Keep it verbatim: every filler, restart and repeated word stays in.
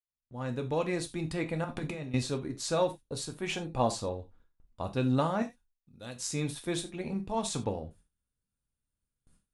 Why, the body has been taken up again is of itself a sufficient puzzle, but alive? That seems physically impossible.